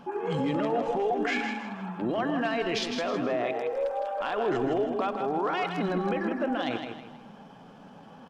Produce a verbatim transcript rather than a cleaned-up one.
You know, folks, one night a spell back, I was woke up right in the middle of the night.